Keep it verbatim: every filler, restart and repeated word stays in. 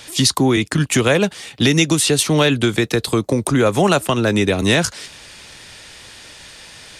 fiscaux et culturels. Les négociations, elles, devaient être conclues avant la fin de l'année dernière.